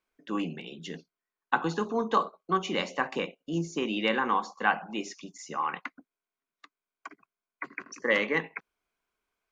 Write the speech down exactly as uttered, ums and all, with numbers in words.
to image. A questo punto non ci resta che inserire la nostra descrizione. Streghe